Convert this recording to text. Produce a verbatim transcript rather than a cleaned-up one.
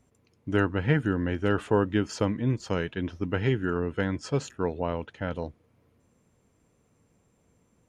Their behavior may therefore give some insight into the behavior of ancestral wild cattle.